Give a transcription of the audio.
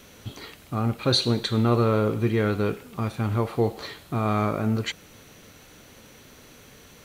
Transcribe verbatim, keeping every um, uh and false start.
I'm going to post a link to another video that I found helpful, uh, and the